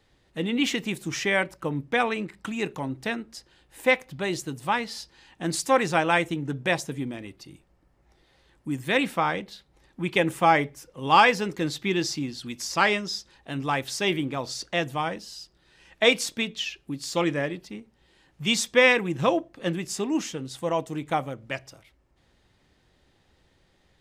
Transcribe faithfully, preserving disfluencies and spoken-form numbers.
An initiative to share compelling, clear content, fact-based advice, and stories highlighting the best of humanity. With Verified, we can fight lies and conspiracies with science and life-saving health advice, hate speech with solidarity, despair with hope and with solutions for how to recover better.